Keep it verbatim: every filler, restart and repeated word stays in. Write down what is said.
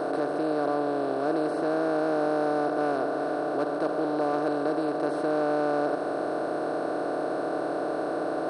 كثيرا ونساء واتقوا الله الذي تساءل